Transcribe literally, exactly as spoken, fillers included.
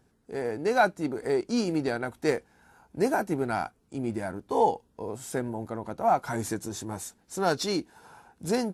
えー、ネガティブ、えー、いい意味ではなくてネガティブな意味であると専門家の方は解説します。すなわち全